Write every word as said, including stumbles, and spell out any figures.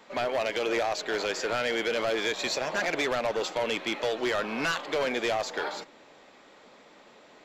might want to go to the Oscars. I said, honey, we've been invited. She said, I'm not going to be around all those phony people. We are not going to the Oscars.